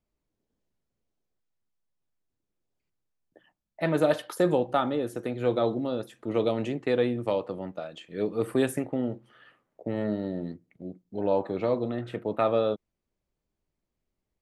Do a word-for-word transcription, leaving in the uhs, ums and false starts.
É, mas eu acho que pra você voltar mesmo, você tem que jogar alguma, tipo, jogar um dia inteiro aí e volta à vontade. Eu, eu fui assim com, com o, o LoL que eu jogo, né? Tipo, eu tava.